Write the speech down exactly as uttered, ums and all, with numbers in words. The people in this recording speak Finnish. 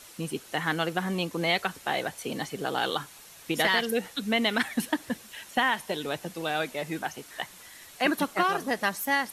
niin sitten hän oli vähän niin kuin ne ekat päivät siinä sillä lailla pidätellyt, Sääst. menemään, säästellyt, että tulee oikein hyvä sitten. Ei, mutta se on karseeta, jos